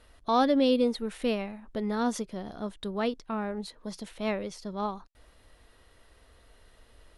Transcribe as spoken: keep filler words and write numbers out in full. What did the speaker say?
All the maidens were fair, but Nausicaa of the white arms was the fairest of all.